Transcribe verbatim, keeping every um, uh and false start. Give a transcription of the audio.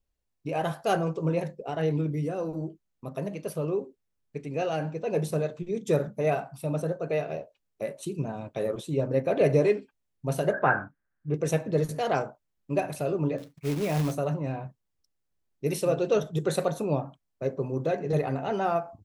diarahkan untuk melihat ke arah yang lebih jauh. Makanya kita selalu ketinggalan. Kita nggak bisa lihat future kayak masa depan kayak kayak Cina, kayak Rusia. Mereka diajarin masa depan, dipersiapkan dari sekarang. Nggak selalu melihat kekinian masalahnya. Jadi sesuatu itu harus dipersiapkan semua, baik pemuda dari anak-anak,